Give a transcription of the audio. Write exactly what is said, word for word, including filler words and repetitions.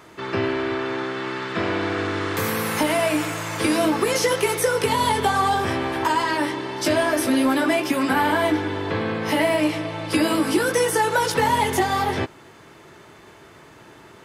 Hey, you, we should get together. I just really wanna make you mine. Hey, you, you deserve much better.